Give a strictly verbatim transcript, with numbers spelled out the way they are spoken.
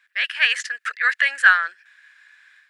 Make haste and put your things on.